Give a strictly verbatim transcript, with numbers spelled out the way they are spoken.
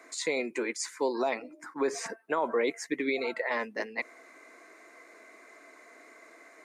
chain to its full length with no breaks between it and the neck.